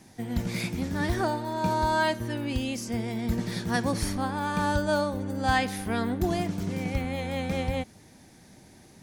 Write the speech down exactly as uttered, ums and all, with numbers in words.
In my heart the reason I will follow the light from within.